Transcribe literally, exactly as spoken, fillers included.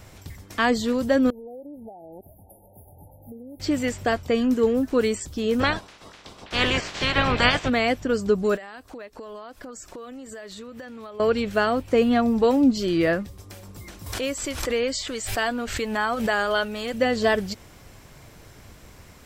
Ajuda no Lourival. Blitz está tendo um por esquina. Eles tiram dez metros do buraco e coloca os cones. Ajuda no Lourival. Tenha um bom dia. Esse trecho está no final da Alameda Jardim.